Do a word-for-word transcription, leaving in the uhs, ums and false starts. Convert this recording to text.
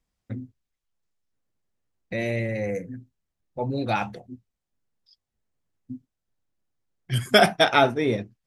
Eh, como un gato. Así es.